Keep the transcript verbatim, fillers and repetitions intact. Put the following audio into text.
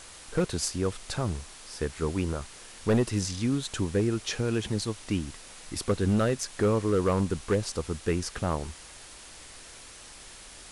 Courtesy of tongue, said Rowena, when it is used to veil churlishness of deed, is but a knight's girdle around the breast of a base clown.